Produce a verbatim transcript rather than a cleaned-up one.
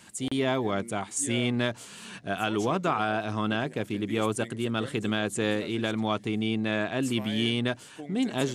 وتحسين الوضع هناك في ليبيا وتقديم الخدمات إلى المواطنين الليبيين من أجل